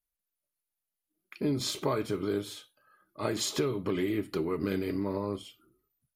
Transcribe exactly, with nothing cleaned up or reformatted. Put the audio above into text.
In spite of this, I still believed there were men in Mars.